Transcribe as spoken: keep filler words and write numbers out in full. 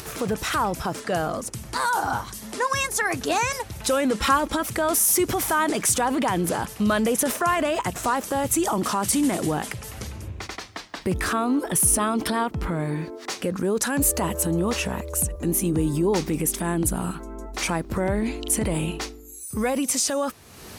for the Powerpuff Girls. Ugh! No answer again? Join the Powerpuff Girls Superfan Extravaganza, Monday to Friday at five thirty on Cartoon Network. Become a SoundCloud Pro. Get real-time stats on your tracks and see where your biggest fans are. Try Pro today. Ready to show off